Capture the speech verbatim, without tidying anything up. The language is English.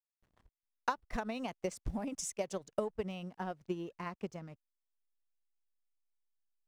upcoming at this point scheduled opening of the academic